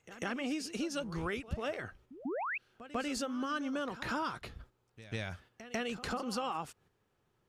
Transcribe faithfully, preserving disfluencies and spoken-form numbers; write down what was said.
I mean, he's he's a great player, but he's a monumental cock. Yeah. And he comes off